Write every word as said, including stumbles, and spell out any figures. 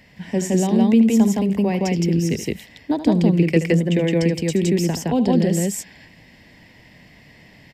has, has long been, been something quite elusive, not, not only because the majority of tulips are odorless,